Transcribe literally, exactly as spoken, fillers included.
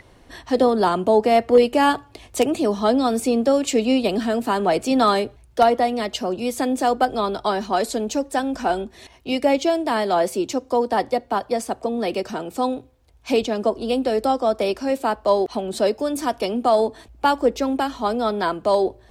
去到南部嘅貝加，整條海岸線都處於影響範圍之內。該低壓槽於新州北岸外海迅速增強，預計將帶來時速高達一百一十公里嘅強風。氣象局已經對多個地區發佈洪水觀察警報，包括中北海岸南部、